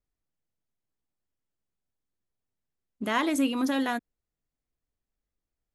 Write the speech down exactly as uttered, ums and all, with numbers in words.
Dale, seguimos hablando.